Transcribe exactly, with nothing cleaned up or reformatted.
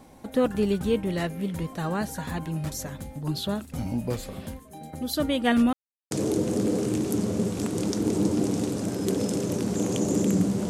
Auteur délégué de la ville de Tawa, Sahabi Moussa. Bonsoir. Bonsoir. Nous sommes également